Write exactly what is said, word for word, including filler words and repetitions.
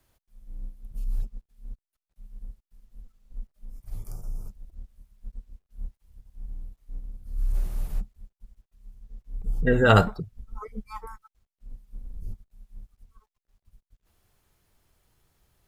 Esatto.